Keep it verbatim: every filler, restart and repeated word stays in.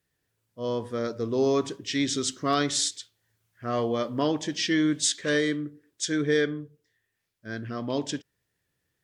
of uh, the Lord Jesus Christ, how uh, multitudes came to him and how multitudes